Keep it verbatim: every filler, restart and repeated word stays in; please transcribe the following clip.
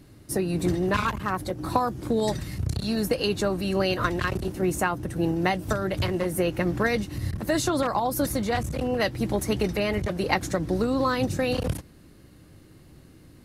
So you do not have to carpool to use the H O V lane on ninety-three South between Medford and the Zakim Bridge. Officials are also suggesting that people take advantage of the extra Blue Line trains